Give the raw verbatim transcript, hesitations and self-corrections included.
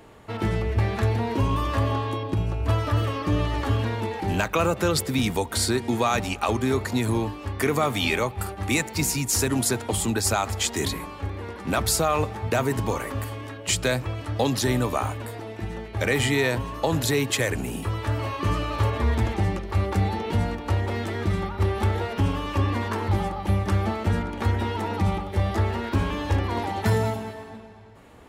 Nakladatelství Voxy uvádí audioknihu Krvavý rok pět tisíc sedm set osmdesát čtyři. Napsal David Borek. Čte Ondřej Novák. Režie Ondřej Černý.